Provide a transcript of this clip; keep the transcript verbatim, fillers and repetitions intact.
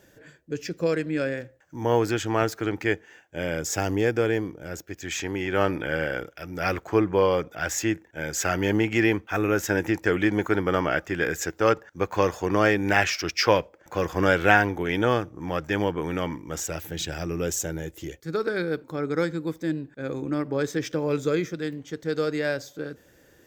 به چه کاری میآید؟ ما حضور شما عرض کنیم که سهمیه داریم از پتروشیمی ایران، الکل با اسید سهمیه میگیریم، حلال صنعتی تولید میکنیم به نام اتیل استات، به کارخانه‌های نشر و چاپ، کارخانه‌های رنگ و اینا ماده ما به اونا مصرف میشه، حلال صنعتیه. تعداد کارگرایی که گفتین اونا باعث اشتغال زایی شدن چه تعدادی است؟